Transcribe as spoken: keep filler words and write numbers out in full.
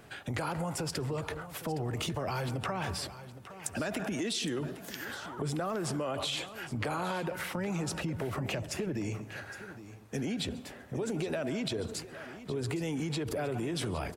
And God wants us to look forward, to keep our eyes on the prize. And I think the issue was not as much God freeing his people from captivity in Egypt. It wasn't getting out of Egypt. It was getting Egypt out of the Israelites.